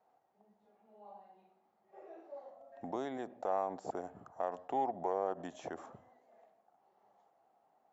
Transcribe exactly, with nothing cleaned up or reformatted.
были танцы артур бабичев